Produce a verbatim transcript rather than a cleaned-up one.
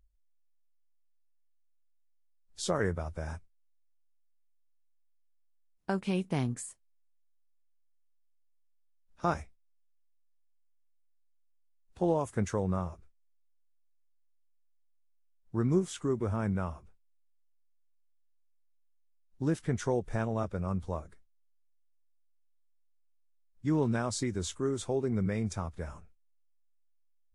Sorry about that. Okay, thanks. Hi. Pull off control knob. Remove screw behind knob. Lift control panel up and unplug. You will now see the screws holding the main top down.